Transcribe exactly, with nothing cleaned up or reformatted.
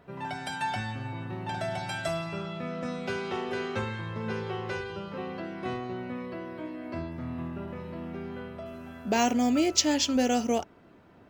برنامه چشم به راه رو